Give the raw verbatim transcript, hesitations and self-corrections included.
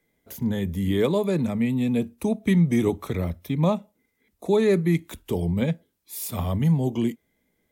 dijelove namijenjene tupim birokratima koje bi k tome sami mogli